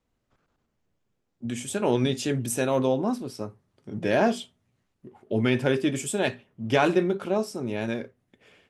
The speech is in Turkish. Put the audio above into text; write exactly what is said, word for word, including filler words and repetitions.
Düşünsene onun için bir sene orada olmaz mısın? Değer. O mentaliteyi düşünsene. Geldin mi kralsın yani.